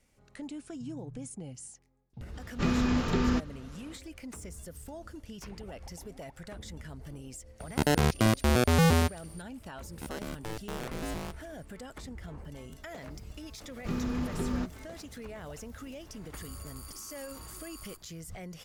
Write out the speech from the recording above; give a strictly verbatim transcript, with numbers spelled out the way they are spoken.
can do for your business. A commercial in Germany usually consists of four competing directors with their production companies. On average, each pays around nine thousand five hundred euros per production company. And each director invests around thirty-three hours in creating the treatment. So, free pitches end here.